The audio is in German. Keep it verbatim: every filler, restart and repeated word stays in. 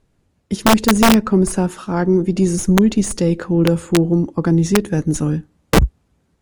Ich möchte Sie, Herr Kommissar, fragen, wie dieses Multi-Stakeholder-Forum organisiert werden soll.